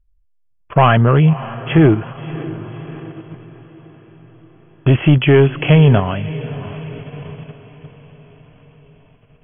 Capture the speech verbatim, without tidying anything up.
Primary tooth. Deciduous canine.